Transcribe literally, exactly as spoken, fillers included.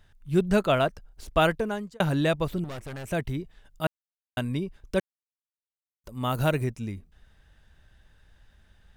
युद्धकाळात स्पार्टनांच्या हल्ल्यापासून वाचण्यासाठी अथेनियनांनी तटस्थ भागात माघार घेतली.